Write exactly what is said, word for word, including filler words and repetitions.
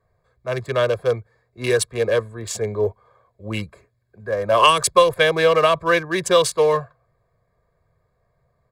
ninety-two point nine F M, E S P N every single weekday. Now, Oxbow, family-owned and operated retail store.